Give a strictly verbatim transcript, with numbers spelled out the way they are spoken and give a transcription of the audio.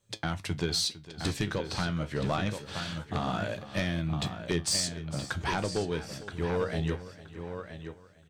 after this difficult time of your life, uh, and it's uh, compatible with your and your